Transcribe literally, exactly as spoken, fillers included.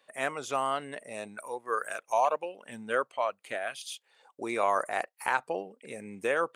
Amazon and over at Audible in their podcasts. We are at Apple in their